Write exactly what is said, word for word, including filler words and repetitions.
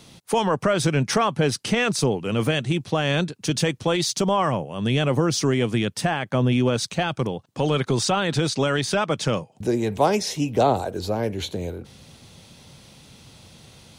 Former President Trump has canceled an event he planned to take place tomorrow on the anniversary of the attack on the U S Capitol. Political scientist Larry Sabato. The advice he got, as I understand it,